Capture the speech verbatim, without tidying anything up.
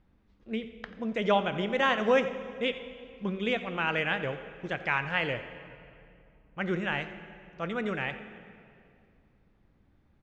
นี่มึงจะยอมแบบนี้ไม่ได้นะเว้ยนี่มึงเรียกมันมาเลยนะเดี๋ยวกูจัดการให้เลยมันอยู่ที่ไหนตอนนี้มันอยู่ไหน